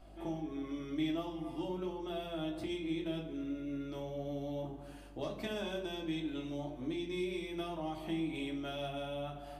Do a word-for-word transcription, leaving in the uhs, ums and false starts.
من الظلمات إلى النور وكان بالمؤمنين رحيما.